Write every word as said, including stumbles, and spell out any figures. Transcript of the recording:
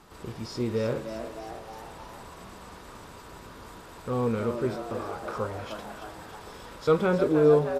If you see that. Oh no, don't pre- oh, I crashed. Sometimes it will.